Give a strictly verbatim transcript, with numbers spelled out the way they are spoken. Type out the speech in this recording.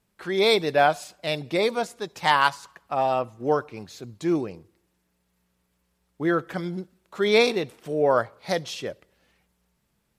created us and gave us the task of working, subduing. We were com- created for headship.